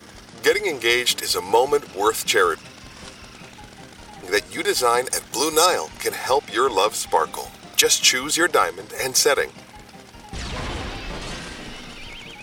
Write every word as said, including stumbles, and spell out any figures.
Getting engaged is a moment worth cherishing that you design at Blue Nile can help your love sparkle. Just choose your diamond and setting.